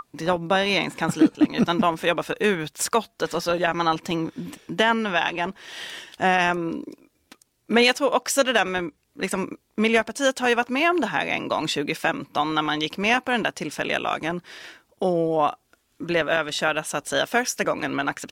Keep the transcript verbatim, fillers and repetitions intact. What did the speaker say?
jobba i regeringskansliet längre, utan de får jobba för utskottet och så gör man allting den vägen. Um, men jag tror också det där med liksom, Miljöpartiet har ju varit med om det här en gång tjugo femton när man gick med på den där tillfälliga lagen och blev överkörda så att säga första gången men accepterade